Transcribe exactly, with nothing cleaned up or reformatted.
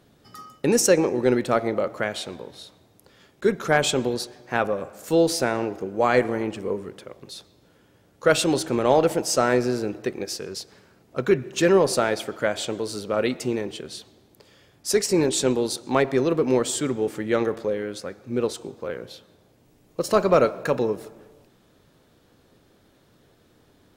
In this segment, we're going to be talking about crash cymbals. Good crash cymbals have a full sound with a wide range of overtones. Crash cymbals come in all different sizes and thicknesses. A good general size for crash cymbals is about eighteen inches. sixteen inch cymbals might be a little bit more suitable for younger players, like middle school players. Let's talk about a couple of